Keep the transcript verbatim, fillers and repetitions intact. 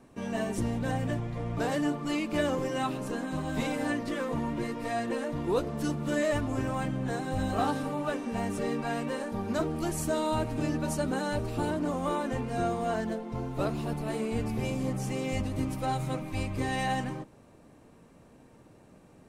لا زمانة ما للضيقة والأحزان فيها الجو مكانه وقت الضيم والونة راح ولا زمانة نبض الساعات والبسمات حانوا على الهوانة فرحة عيد فيه تزيد وتتفاخر في كيانه.